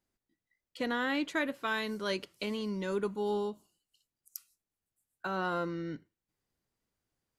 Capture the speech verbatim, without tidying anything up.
Can I try to find like any notable um